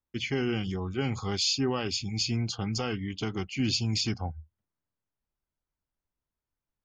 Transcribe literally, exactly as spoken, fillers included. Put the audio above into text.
不确认有任何系外行星存在于这个巨星系统。